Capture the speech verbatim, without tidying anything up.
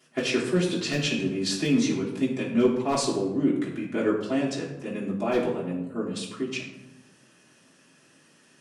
At your first attention to these things, you would think that no possible root could be better planted than in the Bible and in earnest preaching.